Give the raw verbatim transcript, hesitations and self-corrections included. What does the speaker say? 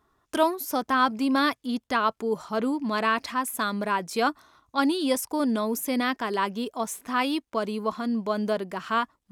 सत्रौँ शताब्दीमा यी टापुहरू मराठा साम्राज्य अनि यसको नौसेनाका लागि अस्थायी परिवहन बन्दरगाह